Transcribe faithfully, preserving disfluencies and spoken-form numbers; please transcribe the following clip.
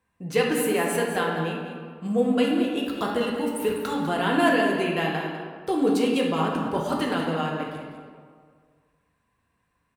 جب سیاست دان نے ممبئی میں ایک قتل کو فرقہ وارانہ رنگ دے ڈالا تو مجھے یہ بات بہت ناگوار لگی۔